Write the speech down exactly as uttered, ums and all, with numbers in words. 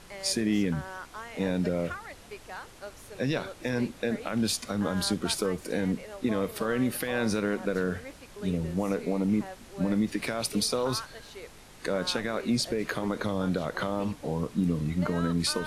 city, and and uh, and yeah, and and I'm just I'm I'm super stoked. And you know, for any fans that are that are you know want to want to meet want to meet the cast themselves, uh, check out east bay comic con dot com, or you know you can go on any social